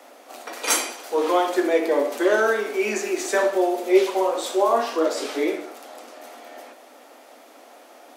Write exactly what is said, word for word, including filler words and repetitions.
We're going to make a very easy, simple acorn squash recipe.